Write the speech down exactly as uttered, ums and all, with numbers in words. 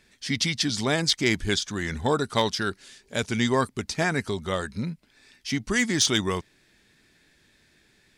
She teaches landscape history and horticulture at the New York Botanical Garden. She previously wrote